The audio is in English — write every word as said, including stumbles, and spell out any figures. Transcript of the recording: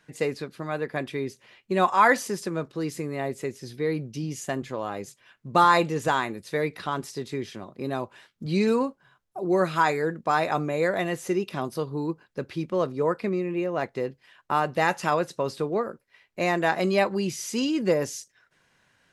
States, but from other countries, you know, our system of policing in the United States is very decentralized by design. It's very constitutional. You know, you were hired by a mayor and a city council who the people of your community elected. Uh, that's how it's supposed to work. And, uh, and yet we see this